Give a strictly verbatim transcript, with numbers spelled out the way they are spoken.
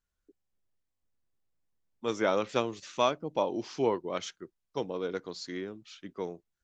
Mas já, nós precisávamos de faca. Opa, o fogo, acho que com madeira conseguíamos. E com